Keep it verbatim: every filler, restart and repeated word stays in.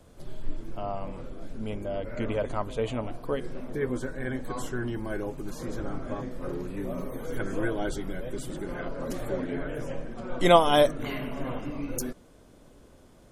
Um, me and uh, Goody had a conversation. I'm like, great. Dave, was there any concern you might open the season on bump, or were you kind of realizing that this was going to happen before you? You know, I